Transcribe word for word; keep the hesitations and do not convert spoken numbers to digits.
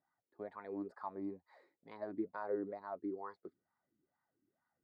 twenty twenty-one's coming. May not be better, may not be worse, but